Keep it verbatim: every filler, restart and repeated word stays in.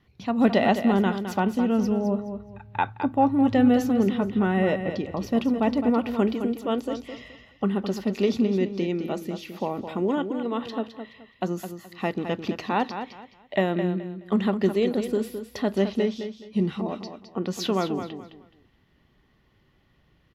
Ich habe heute erstmal nach zwanzig oder so abgebrochen mit der Messung und habe mal die Auswertung weitergemacht von diesen zwanzig und habe das verglichen mit dem, was ich vor ein paar Monaten gemacht habe. Also es ist halt ein Replikat ähm, und habe gesehen, dass es tatsächlich hinhaut. Und das ist schon mal gut.